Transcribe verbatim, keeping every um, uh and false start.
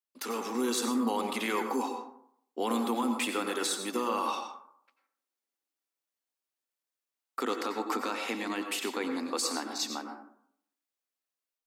드라브루에서는 먼 길이었고 오는 동안 비가 내렸습니다. 그렇다고 그가 해명할 필요가 있는 것은 아니지만